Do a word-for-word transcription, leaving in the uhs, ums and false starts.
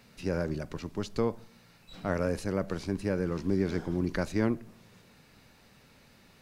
Ciudad Ávila. Por supuesto, agradecer la presencia de los medios de comunicación